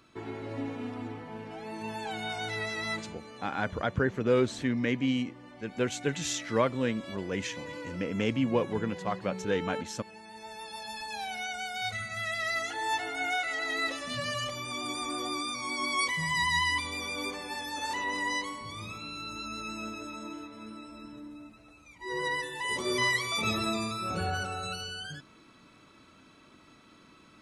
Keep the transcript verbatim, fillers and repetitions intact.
I, I pray for those who maybe they're, they're just struggling relationally. And may, maybe what we're going to talk about today might be something.